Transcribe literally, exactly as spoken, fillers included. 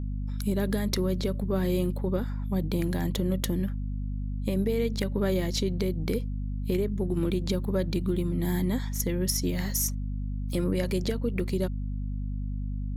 eraga nti wajja kubaayo enkuba wadde nga ntonotono. Embeera ejja kuba ya kiddedde era ebbugumu lijja kuba diguli munaana Celsius. Embuyaga ejja kuddukira